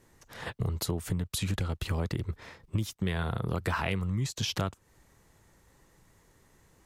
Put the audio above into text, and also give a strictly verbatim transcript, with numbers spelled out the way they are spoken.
Und so findet Psychotherapie heute eben nicht mehr so geheim und mystisch statt.